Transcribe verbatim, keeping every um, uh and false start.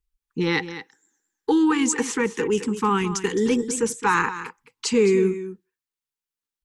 Yeah. yeah. Always a thread that we can find that links us back to